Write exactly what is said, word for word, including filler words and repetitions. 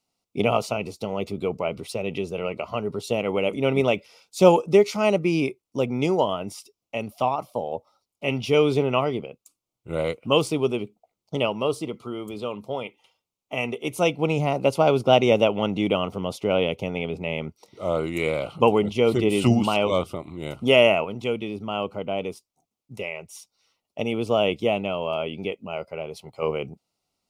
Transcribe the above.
You know how scientists don't like to go by percentages that are like one hundred percent or whatever. You know what I mean? Like, so they're trying to be like nuanced and thoughtful, and Joe's in an argument. Right. Mostly with the, you know, mostly to prove his own point. And it's like when he had, that's why I was glad he had that one dude on from Australia. I can't think of his name. Oh, uh, yeah. But when Joe did his myo- something, yeah. yeah, yeah, when Joe did his myocarditis dance, and he was like, yeah, no, uh, you can get myocarditis from COVID.